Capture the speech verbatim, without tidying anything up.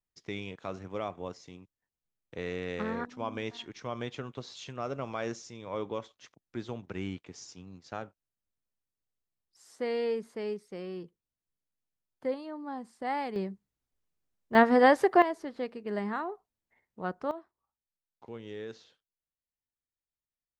Tem Casa Revoravó, assim. É, Ah, ultimamente, ultimamente eu não tô assistindo nada, não, mas assim, ó, eu gosto, tipo, Prison Break, assim, sabe? sei, sei, sei. Tem uma série. Na verdade, você conhece o Jake Gyllenhaal? O ator? Conheço.